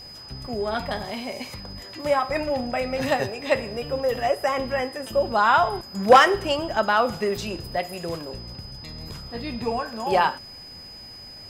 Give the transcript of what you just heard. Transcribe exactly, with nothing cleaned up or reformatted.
कुआं कहाँ है? मैं यहाँ पे मुंबई में घर नहीं खरीदने को मिल रहा है, San Francisco. Wow. One thing about Diljit that we don't know. That you don't know? Yeah.